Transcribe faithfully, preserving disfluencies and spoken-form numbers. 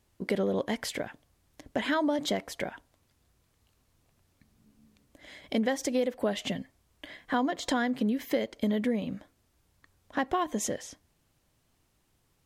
We'll get a little extra. But how much extra? Investigative question. How much time can you fit in a dream? Hypothesis.